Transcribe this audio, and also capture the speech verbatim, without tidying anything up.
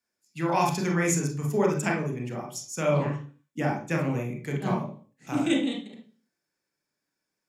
you're off to the races before the title even drops. So, yeah, yeah definitely good call. Uh,